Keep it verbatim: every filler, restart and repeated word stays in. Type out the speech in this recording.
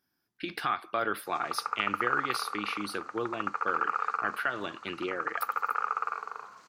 Peacock butterflies and various species of woodland bird are prevalent in the area.